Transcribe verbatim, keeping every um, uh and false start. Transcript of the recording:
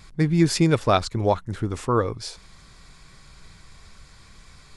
Maybe you've seen a Flaskin walking through the furrows.